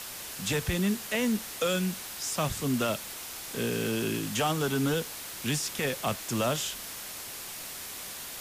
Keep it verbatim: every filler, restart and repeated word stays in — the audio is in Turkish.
cephenin en ön safında e, canlarını riske attılar.